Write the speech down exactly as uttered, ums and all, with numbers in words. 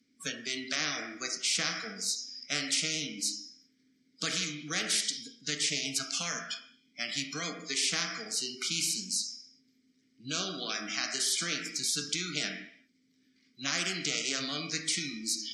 and been bound with shackles and chains. But he wrenched the chains apart, and he broke the shackles in pieces. No one had the strength to subdue him. Night and day among the tombs